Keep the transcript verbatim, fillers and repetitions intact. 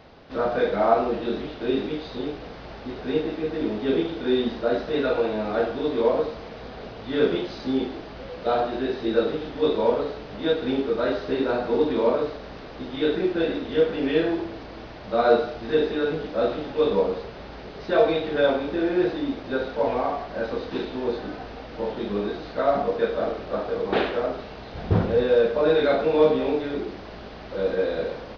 trafegaram nos dias vinte e três, vinte e cinco e trinta e trinta e um. Dia vinte e três, das seis da manhã às doze horas. Dia vinte e cinco, das dezesseis às vinte e duas horas. Dia trinta, das seis às doze horas. E dia, trinta, dia primeiro, das dezesseis às vinte, às vinte e duas horas. Se alguém tiver algum interesse e quiser se formar, essas pessoas que possuem desses carros, proprietários que trafegam nos carros, é, podem ligar para o nove um um que é,